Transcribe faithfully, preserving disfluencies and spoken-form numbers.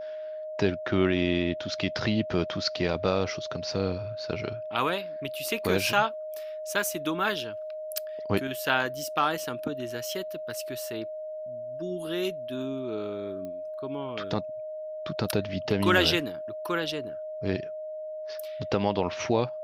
tels que les tout ce qui est tripes, tout ce qui est abats, choses comme ça. Ça je. Ah ouais, mais tu sais que ouais, ça, je... ça c'est dommage oui. que ça disparaisse un peu des assiettes parce que c'est bourré de euh, comment tout un, tout un tas de vitamines. Le collagène, ouais. le collagène. Oui. Notamment dans le foie.